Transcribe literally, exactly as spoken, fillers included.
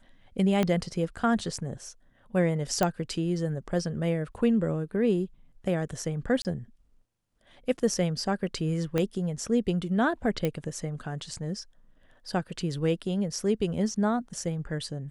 in the identity of consciousness, wherein if Socrates and the present mayor of Queenborough agree, they are the same person. If the same Socrates waking and sleeping do not partake of the same consciousness, Socrates waking and sleeping is not the same person,